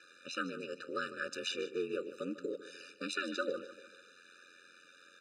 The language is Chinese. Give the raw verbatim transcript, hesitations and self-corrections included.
上面那个图案呢就是日月五风图。那上一周我们